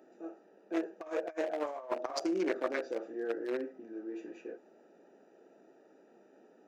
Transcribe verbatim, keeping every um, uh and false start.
I, I, uh, I was thinking the context of your your relationship.